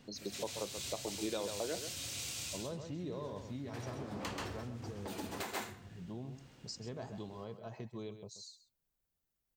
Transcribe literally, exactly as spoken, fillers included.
الناس بتفكر تفتحوا جديد او حاجه؟ والله في اه في عايز اعمل براند هدوم، بس مش هيبقى هدوم، هو هيبقى هيد وير بس.